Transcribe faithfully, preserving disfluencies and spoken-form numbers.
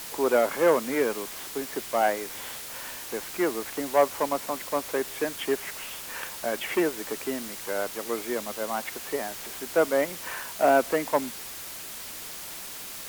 procura reunir os principais pesquisas que envolvem formação de conceitos científicos, uh, de física, química, biologia, matemática, ciências. E também uh, tem como